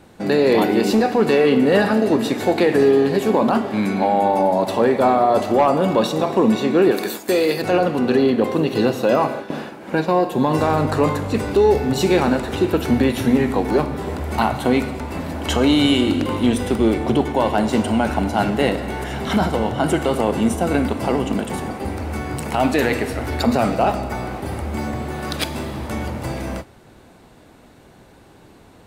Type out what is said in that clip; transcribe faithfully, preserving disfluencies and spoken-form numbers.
네, 이제 싱가포르 내에 있는 한국 음식 소개를 해주거나 음. 어, 저희가 좋아하는 뭐 싱가포르 음식을 이렇게 소개해달라는 분들이 몇 분이 계셨어요. 그래서 조만간 그런 특집도, 음식에 관한 특집도 준비 중일 거고요. 아, 저희 저희 유튜브 구독과 관심 정말 감사한데 하나 더 한술 떠서 인스타그램도 팔로우 좀 해주세요. 다음 주에 뵙겠습니다. 감사합니다.